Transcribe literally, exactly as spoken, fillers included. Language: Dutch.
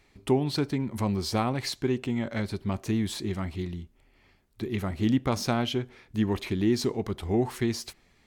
toonzetting van de zaligsprekingen uit het Mattheüs-evangelie, de evangeliepassage die wordt gelezen op het hoogfeest